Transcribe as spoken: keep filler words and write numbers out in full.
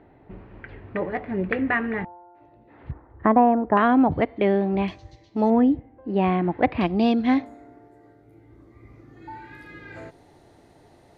một ít hành tím băm nè. Ở đây em có một ít đường nè, muối và một ít hạt nêm ha.